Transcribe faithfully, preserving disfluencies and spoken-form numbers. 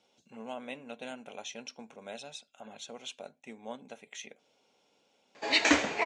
Normalment no tenen relacions compromeses amb el seu respectiu món de ficció.